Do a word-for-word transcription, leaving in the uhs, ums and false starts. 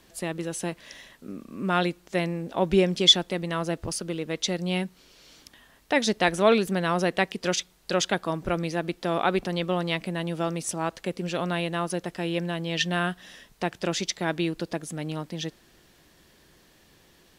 aby zase mali ten objem tie šaty, aby naozaj pôsobili večerne. Takže tak, zvolili sme naozaj taký troš, troška kompromis, aby to, aby to nebolo nejaké na ňu veľmi sladké, tým, že ona je naozaj taká jemná, nežná, tak trošička, aby ju to tak zmenilo, tým, že